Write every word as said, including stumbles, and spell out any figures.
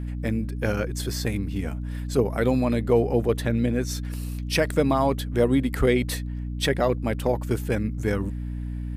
and uh, it's the same here. So I don't want to go over ten minutes. Check them out. They're really great. Check out my talk with them. They're